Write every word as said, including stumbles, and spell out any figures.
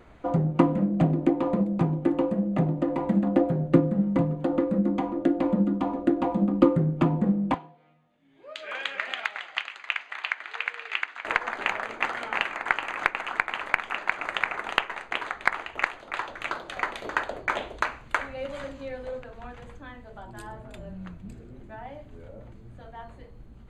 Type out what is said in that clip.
Hear a little bit more this time, the batadas and the, right? Yeah. So that's it.